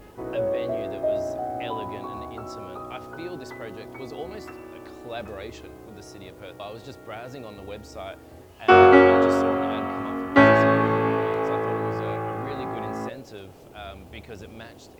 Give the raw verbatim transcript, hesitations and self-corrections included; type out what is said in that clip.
a venue that was elegant and intimate. I feel this project was almost a collaboration with the City of Perth. I was just browsing on the website and I just saw an ad come up for business. So I thought it was a, a really good incentive um, because it matched